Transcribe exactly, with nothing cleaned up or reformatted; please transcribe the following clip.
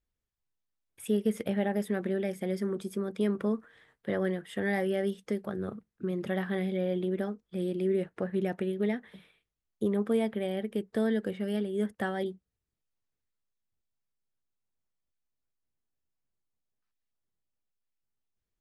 Sí, que es, es verdad que es una película que salió hace muchísimo tiempo, pero bueno, yo no la había visto y cuando me entró las ganas de leer el libro, leí el libro y después vi la película y no podía creer que todo lo que yo había leído estaba ahí.